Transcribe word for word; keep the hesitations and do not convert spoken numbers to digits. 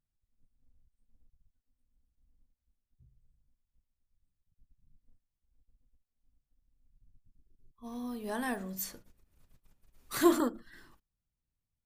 哦，原来如此。